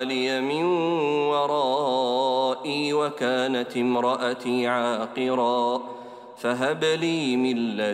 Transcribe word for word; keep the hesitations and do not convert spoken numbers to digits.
لي من ورائي وكانت امرأتي عاقرا فهب لي من